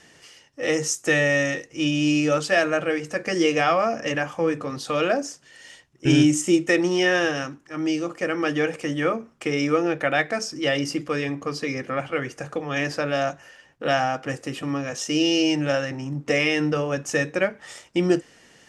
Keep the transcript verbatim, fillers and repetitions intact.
Este, y o sea, la revista que llegaba era Hobby Consolas. Y Mm, sí tenía amigos que eran mayores que yo, que iban a Caracas y ahí sí podían conseguir las revistas como esa, la, la PlayStation Magazine, la de Nintendo, etcétera. Y me